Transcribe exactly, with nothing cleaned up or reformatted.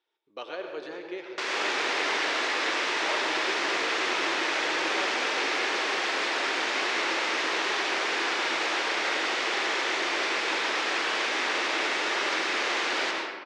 بغیر وجہ کے